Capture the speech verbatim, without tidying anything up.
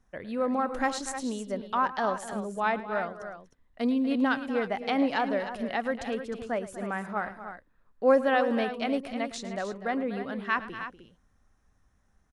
You are more precious to me than aught else in the wide world, and you need not fear that any other can ever take your place in my heart, or that I will make any connection that would render you unhappy.